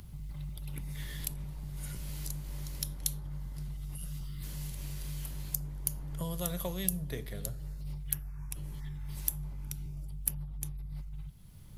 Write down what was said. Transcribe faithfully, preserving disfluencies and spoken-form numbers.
โอ้ตอนนี้เขาก็ยังเด็กอะนะ